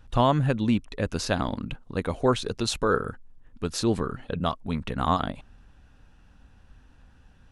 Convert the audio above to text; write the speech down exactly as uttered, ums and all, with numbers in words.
Tom had leaped at the sound, like a horse at the spur, but Silver had not winked an eye.